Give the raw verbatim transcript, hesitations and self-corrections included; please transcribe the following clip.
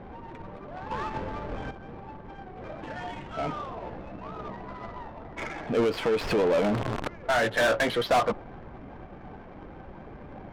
It was first to eleven. Alright, Chad, thanks for stopping.